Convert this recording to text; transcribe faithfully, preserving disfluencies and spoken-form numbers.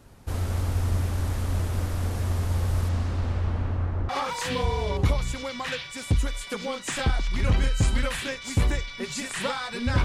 Caution when my lip just twitch to one side. We don't bitch, we don't snitch, we stick and just ride and not